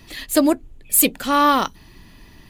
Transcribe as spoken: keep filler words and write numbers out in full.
สมมุติสิบข้อ